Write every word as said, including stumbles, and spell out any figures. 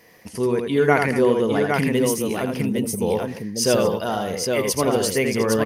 fluid. You're not going to be able to like convince the unconvincible. So, uh, so it's one of those things where like